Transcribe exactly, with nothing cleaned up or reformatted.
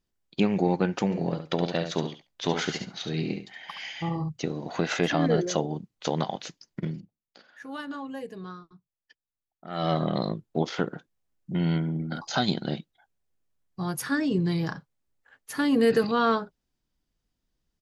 英国跟中国都在做做事情，所以哦，就会非常的是走走脑子。嗯是外贸类的吗？呃，不是，嗯，餐饮类。哦，餐饮类啊，餐饮类的话，